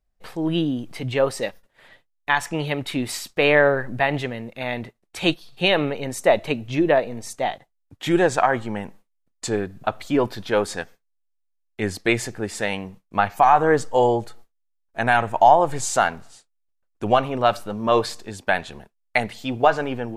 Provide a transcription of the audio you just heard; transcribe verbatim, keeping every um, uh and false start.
plea to Joseph, asking him to spare Benjamin and take him instead, take Judah instead. Judah's argument to appeal to Joseph is basically saying, my father is old, and out of all of his sons, the one he loves the most is Benjamin. And he wasn't even